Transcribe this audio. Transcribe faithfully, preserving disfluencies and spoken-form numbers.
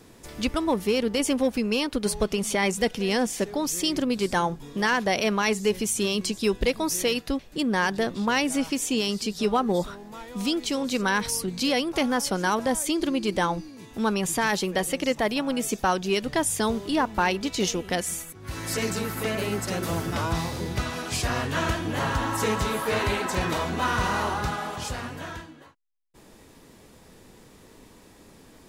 de promover o desenvolvimento dos potenciais da criança com síndrome de Down. Nada é mais deficiente que o preconceito e nada mais eficiente que o amor. vinte e um de março, Dia Internacional da Síndrome de Down. Uma mensagem da Secretaria Municipal de Educação e A P A I de Tijucas. Ser diferente é normal. Ser diferente é normal.